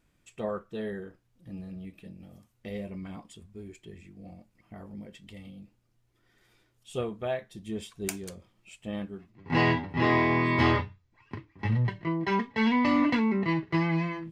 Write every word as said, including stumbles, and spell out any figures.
start there, and then you can uh, add amounts of boost as you want, however much gain. So back to just the uh, standard.